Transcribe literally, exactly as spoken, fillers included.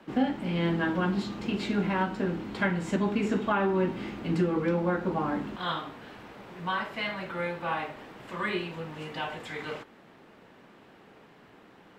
And I wanted to teach you how to turn a simple piece of plywood into a real work of art. Um, my family grew by three when we adopted three little